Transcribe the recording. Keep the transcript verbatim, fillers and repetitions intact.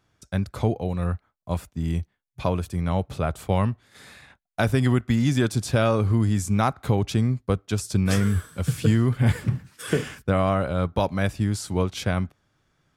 and co-owner of the Powerlifting Now platform. I think it would be easier to tell who he's not coaching, but just to name a few, there are uh, Bob Matthews, world champ,